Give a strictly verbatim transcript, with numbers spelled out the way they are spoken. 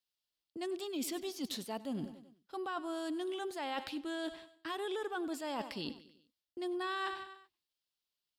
नों दिनैसो बिजि थुजादों, होमबाबो नों लोमजायाखैबो आरो लोरबांबो जायाखै। नोंना